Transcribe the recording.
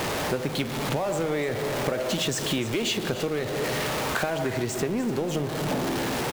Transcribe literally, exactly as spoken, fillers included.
Это такие базовые практические вещи, которые каждый христианин должен